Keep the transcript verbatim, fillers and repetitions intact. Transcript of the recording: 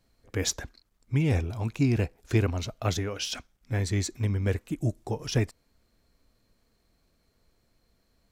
Pestä. Miehellä on kiire firmansa asioissa. Näin siis nimimerkki Ukko seitsemän.